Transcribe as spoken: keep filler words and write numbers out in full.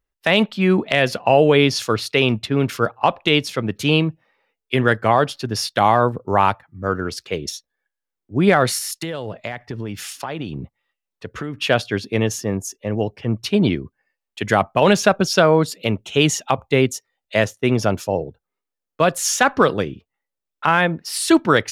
Thank you, as always, for staying tuned for updates from the team in regards to the Starved Rock murders case. We are still actively fighting to prove Chester's innocence and will continue to drop bonus episodes and case updates as things unfold. But separately, I'm super excited